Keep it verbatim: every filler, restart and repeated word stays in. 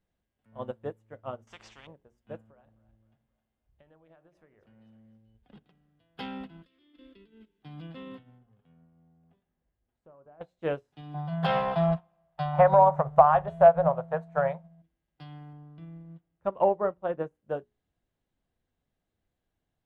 on the fifth string, on sixth string, this fifth fret, and then we have this right here. So that's just hammer on from five to seven on the fifth string. Come over and play this the